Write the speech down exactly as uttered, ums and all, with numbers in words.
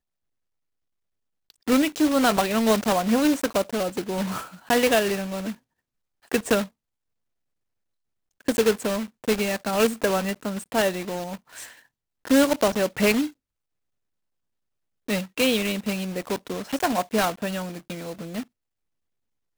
루미큐브나 막 이런 건 더 많이 해보셨을 것 같아가지고 할리갈리 이런 거는 그쵸 그쵸 그쵸 되게 약간 어렸을 때 많이 했던 스타일이고 그것도 아세요? 뱅? 네 게임 이름이 뱅인데 그것도 살짝 마피아 변형 느낌이거든요